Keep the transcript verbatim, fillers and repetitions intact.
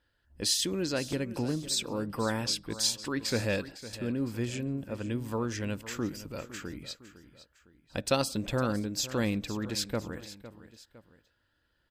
As soon as I get a glimpse or a grasp, it streaks ahead to a new vision of a new version of truth about trees. I tossed and turned and strained to rediscover it.